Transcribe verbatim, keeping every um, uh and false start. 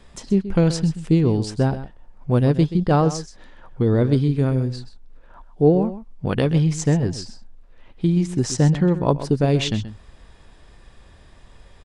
sensitive person feels that whatever he does, wherever he goes, or whatever he says, he is the center of observation.